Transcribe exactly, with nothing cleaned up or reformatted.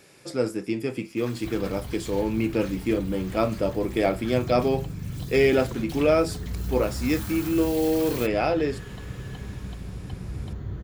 Las de ciencia ficción sí que es verdad que son mi perdición, me encanta, porque al fin y al cabo eh, las películas, por así decirlo, reales,